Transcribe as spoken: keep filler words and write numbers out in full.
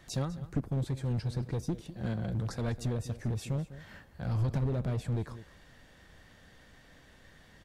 Tiens, plus prononcé que sur une chaussette classique, euh, donc ça va activer la circulation, euh, retarder l'apparition d'écran.